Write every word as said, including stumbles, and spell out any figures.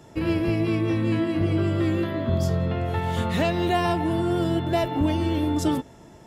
And I would let wings of